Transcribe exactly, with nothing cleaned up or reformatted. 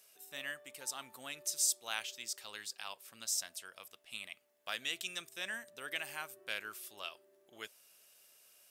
thinner because I'm going to splash these colors out from the center of the painting. By making them thinner, they're going to have better flow. With